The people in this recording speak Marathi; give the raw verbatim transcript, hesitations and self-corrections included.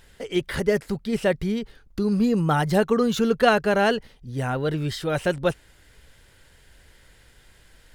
एखाद्या चुकीसाठी तुम्ही माझ्याकडून शुल्क आकाराल यावर विश्वासच बस